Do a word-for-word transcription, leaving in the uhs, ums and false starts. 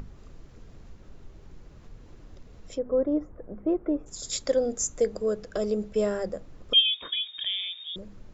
фигурист две тысячи четырнадцатый год олимпиада